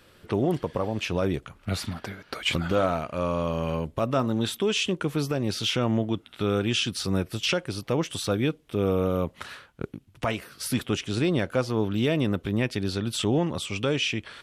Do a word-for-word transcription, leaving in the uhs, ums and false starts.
Это ООН по правам человека. Рассматривает, точно. Да. По данным источников, издания США могут решиться на этот шаг из-за того, что Совет, по их, с их точки зрения, оказывал влияние на принятие резолюции ООН, осуждающей